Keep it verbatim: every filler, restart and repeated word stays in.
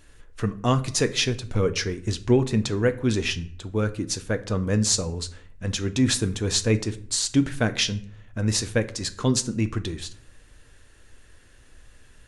from architecture to poetry, is brought into requisition to work its effect on men's souls and to reduce them to a state of stupefaction, and this effect is constantly produced.